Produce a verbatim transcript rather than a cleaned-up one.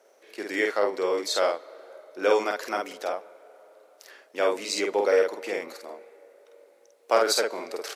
kiedy jechał do ojca Leona Knabita, miał wizję Boga jako piękno. Parę sekund to trwało.